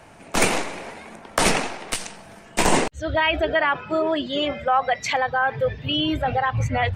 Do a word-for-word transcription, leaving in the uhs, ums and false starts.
so guys, अगर आपको ये व्लॉग अच्छा लगा तो प्लीज़, अगर आप इस